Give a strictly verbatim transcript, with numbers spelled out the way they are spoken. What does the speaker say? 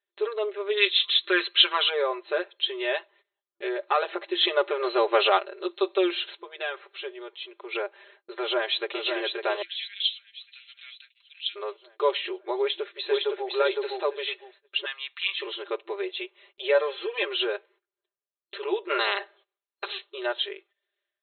Trudno mi powiedzieć, czy to jest przeważające, czy nie, ale faktycznie na pewno zauważalne. No to, to już wspominałem w poprzednim odcinku, że zdarzają się takie dziwne pytania. No gościu, mogłeś to wpisać do Google'a i dostałbyś przynajmniej pięć różnych odpowiedzi. I ja rozumiem, że trudne, inaczej,